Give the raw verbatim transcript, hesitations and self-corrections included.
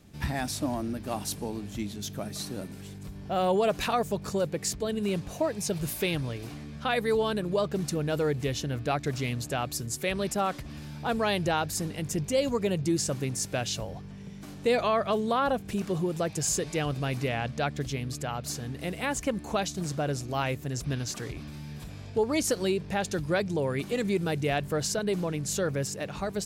pass on the gospel of Jesus Christ to others. Uh, what a powerful clip explaining the importance of the family. Hi, everyone, and welcome to another edition of Doctor James Dobson's Family Talk. I'm Ryan Dobson, and today we're going to do something special. There are a lot of people who would like to sit down with my dad, Doctor James Dobson, and ask him questions about his life and his ministry. Well, recently, Pastor Greg Laurie interviewed my dad for a Sunday morning service at Harvest